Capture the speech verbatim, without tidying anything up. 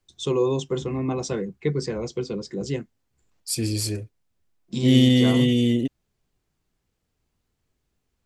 solo dos personas más la sabían, que pues eran las personas que la hacían. Sí, sí, sí. Y ya, Y